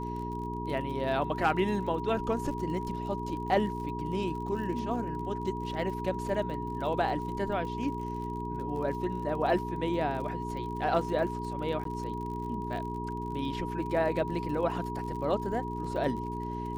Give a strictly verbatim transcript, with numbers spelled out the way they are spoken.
يعني هما كانوا عاملين الموضوع الكونسبت اللي انت بتحطي ألف جنيه كل شهر لمدة مش عارف كام سنة، من اللي هو بقى ألفين وتلاتة وعشرين وألفين وألف ومية واحد وتسعين، قصدي ألف وتسعمية واحد وتسعين. فبيشوف لك جاب لك اللي هو حاطط تحت البلاطة ده فلوسه قلت.